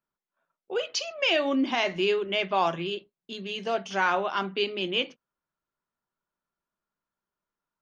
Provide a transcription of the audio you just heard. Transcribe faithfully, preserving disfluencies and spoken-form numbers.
Wyt ti mewn heddiw neu fory i fi ddod draw am bum munud?